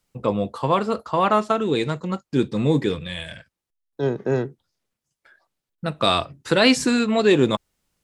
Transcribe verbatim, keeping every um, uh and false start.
なんかもう変わらざ、変わらざるを得なくなってると思うけどね。うんうん。なんか、プライスモデルの